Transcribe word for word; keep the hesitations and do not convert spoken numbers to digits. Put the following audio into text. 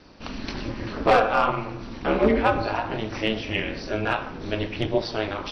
But um, and when you have that many page views and that many people signing up